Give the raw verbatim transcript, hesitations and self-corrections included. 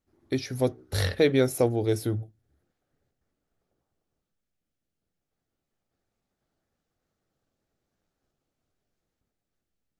et tu vas très bien savourer ce goût.